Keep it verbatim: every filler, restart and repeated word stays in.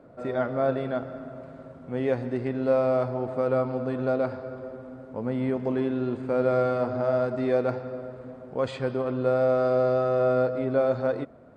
أعمالنا من يهده الله فلا مضل له ومن يضلل فلا هادي له وأشهد أن لا إله إلا